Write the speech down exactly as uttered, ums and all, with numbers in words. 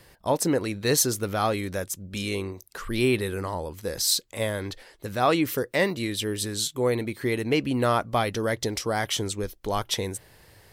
Ultimately, this is the value that's being created in all of this. And the value for end users is going to be created maybe not by direct interactions with blockchains.